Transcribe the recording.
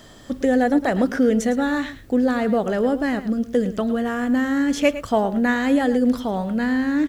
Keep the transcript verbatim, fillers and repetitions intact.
กูเตือนแล้วตั้งแต่เมื่อคืนใช่ป่ะกูไลน์บอกแล้วว่าแบบมึงตื่นตรงเวลานะเช็คของนะอย่าลืมของนะ